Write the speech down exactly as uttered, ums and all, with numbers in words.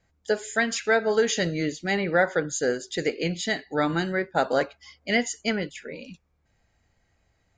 The French Revolution used many references to the ancient Roman Republic in its imagery.